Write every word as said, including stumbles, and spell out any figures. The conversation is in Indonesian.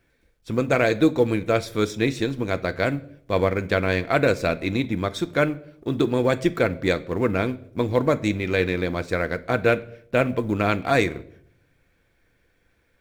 Sementara itu, komunitas First Nations mengatakan bahwa rencana yang ada saat ini dimaksudkan untuk mewajibkan pihak berwenang menghormati nilai-nilai masyarakat adat dan penggunaan air.